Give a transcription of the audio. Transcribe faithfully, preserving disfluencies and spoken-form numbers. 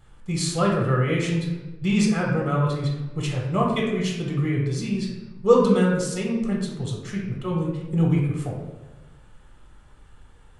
These slighter variations, these abnormalities which have not yet reached the degree of disease, will demand the same principles of treatment, only in a weaker form.